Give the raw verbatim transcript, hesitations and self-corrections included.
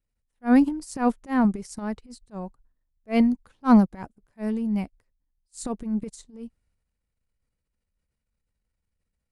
Throwing himself down beside his dog, Ben clung about the curly neck, sobbing bitterly.